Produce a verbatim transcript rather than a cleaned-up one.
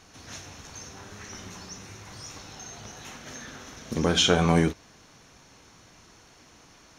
Небольшая, но уютная.